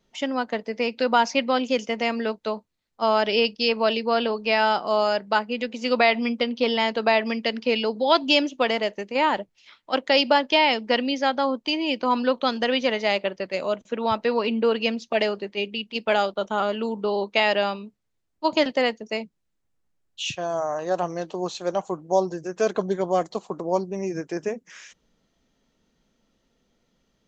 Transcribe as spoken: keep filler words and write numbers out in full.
Option हुआ करते थे, एक तो बास्केटबॉल खेलते थे हम लोग तो, और एक ये वॉलीबॉल हो गया, और बाकी जो किसी को बैडमिंटन खेलना है तो बैडमिंटन खेल लो, बहुत गेम्स पड़े रहते थे यार। और कई बार क्या है, गर्मी ज्यादा होती थी तो हम लोग तो अंदर भी चले जाया करते थे, और फिर वहां पे वो इंडोर गेम्स पड़े होते थे, डी टी पड़ा होता था, लूडो, कैरम, वो खेलते रहते थे। अच्छा यार, हमें तो उस समय ना फुटबॉल देते थे, और कभी कभार तो फुटबॉल भी नहीं देते थे।